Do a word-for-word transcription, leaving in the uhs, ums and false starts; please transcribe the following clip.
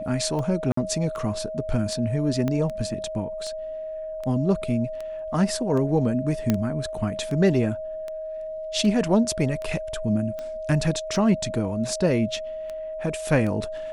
I saw her glancing across at the person who was in the opposite box. On looking, I saw a woman with whom I was quite familiar. She had once been a kept woman and had tried to go on the stage, had failed,